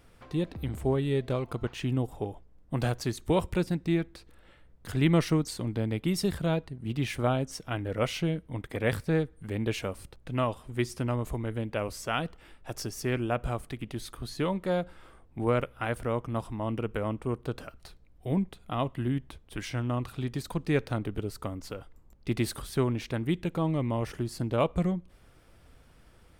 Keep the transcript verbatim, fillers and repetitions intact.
dort im Foyer d'Al Cappuccino gekommen und hat sein Buch präsentiert, Klimaschutz und Energiesicherheit, wie die Schweiz eine rasche und gerechte Wende schafft. Danach, wie es der Name vom Event auch sagt, hat es eine sehr lebhafte Diskussion gegeben, wo er eine Frage nach dem anderen beantwortet hat. Und auch die Leute zwischeneinander ein bisschen diskutiert haben über das Ganze. Die Diskussion ist dann weitergegangen am anschliessenden Apero.